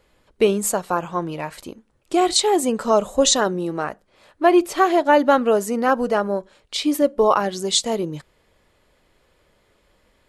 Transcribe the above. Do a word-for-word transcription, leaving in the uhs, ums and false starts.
به این سفرها می رفتیم. گرچه از این کار خوشم می اومد، ولی ته قلبم راضی نبودم و چیز با ارزشتری می